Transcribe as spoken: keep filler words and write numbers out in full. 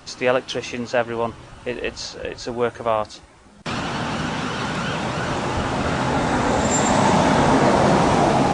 It's the electricians, everyone. It, it's it's a work of art.